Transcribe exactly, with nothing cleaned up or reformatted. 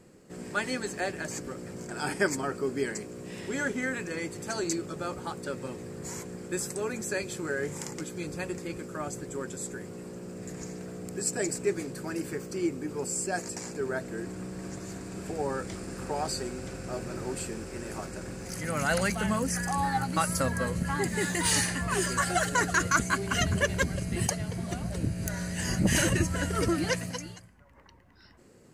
My name is Ed Esbrook. And I am Marco Beery. We are here today to tell you about Hot Tub Boat, this floating sanctuary which we intend to take across the Georgia Strait. This Thanksgiving twenty fifteen, we will set the record for crossing of an ocean in a hot tub. You know what I like the most? Oh, hot tub boat.